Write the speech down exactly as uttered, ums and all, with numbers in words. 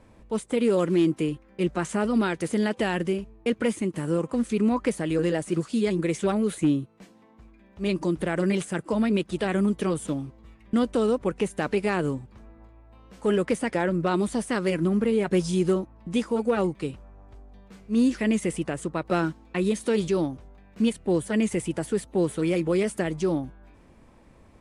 Posteriormente, el pasado martes en la tarde, el presentador confirmó que salió de la cirugía e ingresó a U C I. Me encontraron el sarcoma y me quitaron un trozo. No todo porque está pegado. Con lo que sacaron vamos a saber nombre y apellido, dijo Guauque. Mi hija necesita a su papá, ahí estoy yo. Mi esposa necesita a su esposo y ahí voy a estar yo.